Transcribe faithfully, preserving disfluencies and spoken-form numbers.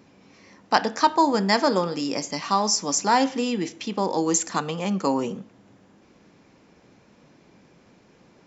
But the couple were never lonely as their house was lively with people always coming and going.